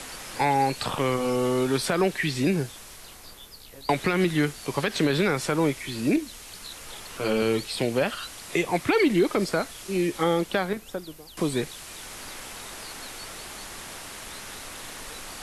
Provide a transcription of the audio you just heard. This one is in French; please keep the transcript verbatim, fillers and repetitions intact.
entre euh, le salon cuisine, en plein milieu. Donc en fait, j'imagine un salon et cuisine euh, qui sont ouverts, et en plein milieu, comme ça, un carré de salle de bain posé.